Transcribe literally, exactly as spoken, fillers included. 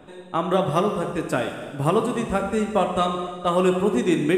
আমরা ভালো থাকতে চাই। ভালো যদি থাকতেই পারতাম তাহলে প্রতিদিন